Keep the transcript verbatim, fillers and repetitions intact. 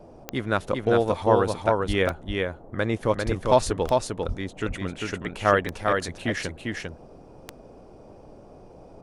Even after Even all after the horrors all the of horrors that year, of that year, many thought many it impossible, impossible that these judgments, that these judgments should be carried into execution. execution.